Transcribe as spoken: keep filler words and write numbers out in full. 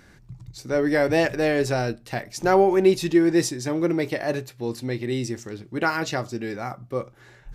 So there we go, there, there's our text. Now what we need to do with this is I'm going to make it editable to make it easier for us. We don't actually have to do that, but